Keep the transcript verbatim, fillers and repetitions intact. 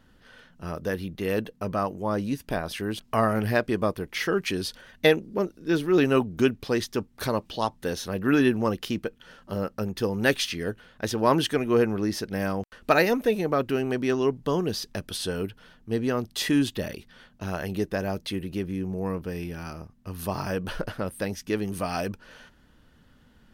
uh, that he did about why youth pastors are unhappy about their churches. And one, there's really no good place to kind of plop this, and I really didn't want to keep it uh, until next year. I said, well, I'm just going to go ahead and release it now. But I am thinking about doing maybe a little bonus episode, maybe on Tuesday, uh, and get that out to you to give you more of a, uh, a vibe, a Thanksgiving vibe.